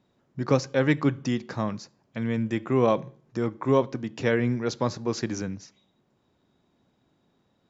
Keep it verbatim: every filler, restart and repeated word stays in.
Because every good deed counts, and when they grow up, they will grow up to be caring, responsible citizens.